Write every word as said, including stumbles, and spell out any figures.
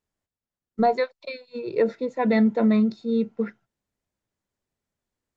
Mas eu fiquei, eu fiquei sabendo também que por